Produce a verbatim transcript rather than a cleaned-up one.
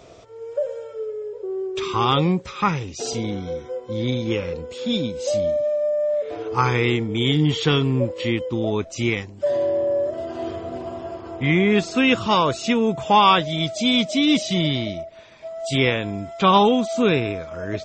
常太息，以掩涕兮，哀民生之多艰。予虽好修夸以积积兮，见朝岁而